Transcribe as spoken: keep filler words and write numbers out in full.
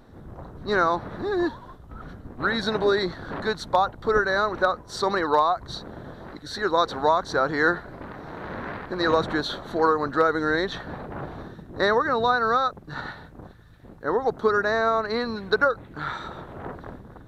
you know, eh, reasonably good spot to put her down without so many rocks. You can see there's lots of rocks out here in the illustrious four oh one driving range. And we're gonna line her up and we're gonna put her down in the dirt.